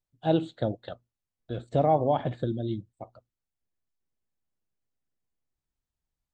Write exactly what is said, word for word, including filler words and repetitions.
ألف كوكب بافتراض واحد في المليون فقط.